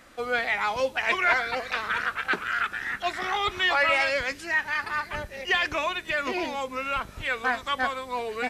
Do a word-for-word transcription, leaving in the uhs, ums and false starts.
我操你！哎呀，呀，狗的节目我们了，节目他妈的我们。